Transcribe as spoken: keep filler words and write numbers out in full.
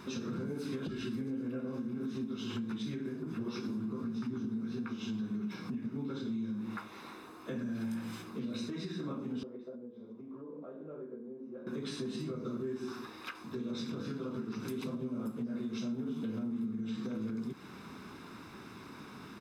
Se procede a explicar resolución del verano de mil novecientos sesenta y siete, luego se publicó a principios de mil novecientos sesenta y ocho. Mi pregunta sería, eh, en las tesis que mantiene sobre esta en ese artículo hay una dependencia excesiva, tal vez, de la situación de la filosofía española en aquellos años, en el ámbito universitario.